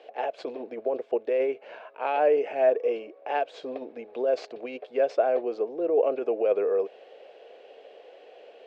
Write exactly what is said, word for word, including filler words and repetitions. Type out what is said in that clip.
absolutely wonderful day. I had a absolutely blessed week. Yes, I was a little under the weather earlier.